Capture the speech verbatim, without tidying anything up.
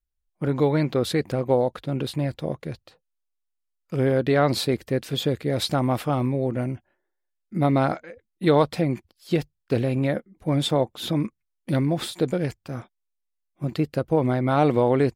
och det går inte att sitta rakt under snedtaket. Röd i ansiktet försöker jag stamma fram orden. Mamma, jag har tänkt jättelänge på en sak som jag måste berätta. Hon tittar på mig med allvarligt